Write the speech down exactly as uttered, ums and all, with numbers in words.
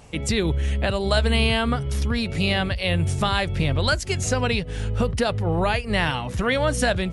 do at eleven a.m., three p.m., and five p.m. But let's get somebody hooked up right now. three one seven